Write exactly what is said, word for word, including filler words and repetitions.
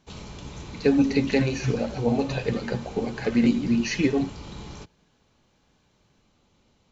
byo guteganishwa abamotari bagakuba kabiri ibiciro